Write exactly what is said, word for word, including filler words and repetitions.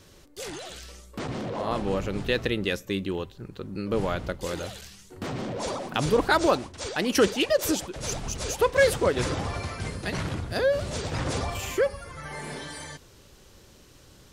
О боже, ну тебе трындец, ты идиот. Тут бывает такое, да. Абдурхамон, они что, тимятся? Что, что, что происходит? Они... Э? Чё?